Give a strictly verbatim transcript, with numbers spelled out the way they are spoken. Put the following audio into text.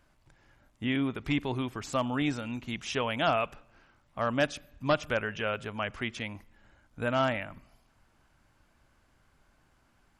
You, the people who for some reason keep showing up, are a much, much better judge of my preaching than I am.